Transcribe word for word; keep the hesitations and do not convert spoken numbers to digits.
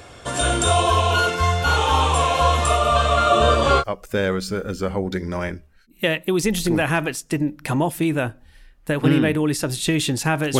Up there as a, as a holding nine. Yeah, it was interesting that Havertz didn't come off either. That when mm. he made all his substitutions, Havertz